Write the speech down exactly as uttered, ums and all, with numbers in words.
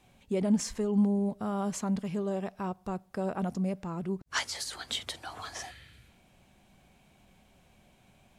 Jeden z filmů uh, Sandry Hiller a pak uh, Anatomie pádu. I just want you to know one thing.